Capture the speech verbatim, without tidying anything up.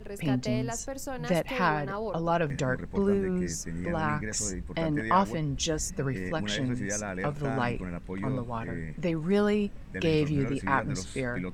paintings that had a lot of dark blues, blacks, and often just the reflections of the light on the water. They really gave you the atmosphere